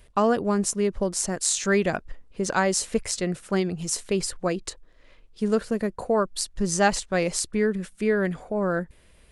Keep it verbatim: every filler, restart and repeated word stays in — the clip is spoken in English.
All at once Leopold sat straight up, his eyes fixed and flaming, his face white. He looked like a corpse possessed by a spirit of fear and horror.